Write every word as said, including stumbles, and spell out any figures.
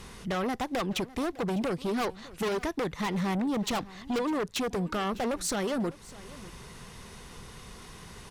Đó là tác động trực tiếp của biến đổi khí hậu với các đợt hạn hán nghiêm trọng, lũ lụt chưa từng có và lốc xoáy ở một